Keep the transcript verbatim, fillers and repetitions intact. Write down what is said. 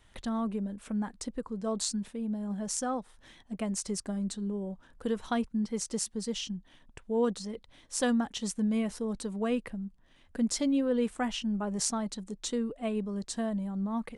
argument from that typical Dodgson female herself against his going to law could have heightened his disposition towards it so much as the mere thought of Wakem, continually freshened by the sight of the too able attorney on market